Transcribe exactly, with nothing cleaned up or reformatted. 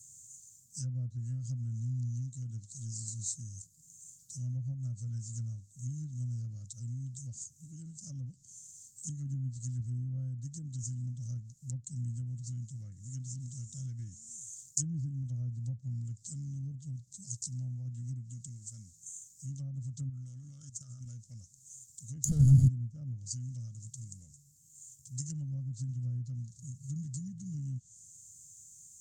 yabaate gi nga xam ne nit ñi ñu ngi koy def ci réseaux sociaux yi te man waxoon naa fa ne ci gannaaw li nit mën a yabaate ak lu nit wax da ko jëmee ci àll ba dañ ko jëmee ci kilifa yi waaye diggante sëñ Mountakha ak bokkam yi njabootu sëñ Tuubaa gi diggante sëñ Mountakha ak taalibe yi jëmmi sëñ Mountakha ji boppam la kenn warut a wax ci moom wax ju wérut jotegul fenn sëñ Mountakha dafa tënul loolu loolu ay caaxaan lay pola te koy fay da nga jëmee ci àll ba sëñ Mountakha dafa tënul loolu te diggam ak waa kër sëñ Tuubaa itam dund gi muy dund ak ñoom